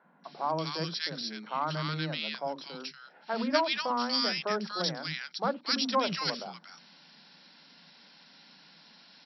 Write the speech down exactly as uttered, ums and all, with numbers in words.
politics, politics and the economy, economy and the culture, and, the culture. and we don't, and we don't find, at first glance, much to be joyful about.